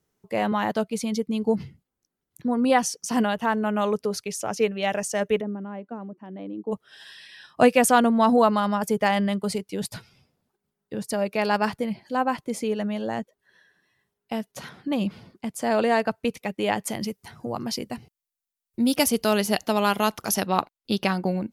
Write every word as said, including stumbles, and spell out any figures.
kokemaan. Ja toki siinä sitten niinku mun mies sanoi, että hän on ollut tuskissaan siinä vieressä jo pidemmän aikaa, mutta hän ei niinku oikein saanut mua huomaamaan sitä ennen kuin sit just, just se oikein lävähti, lävähti silmille. Et, et, niin, et se oli aika pitkä tie, että sen sitten huomasi sitä. Mikä sitten oli se tavallaan ratkaiseva ikään kuin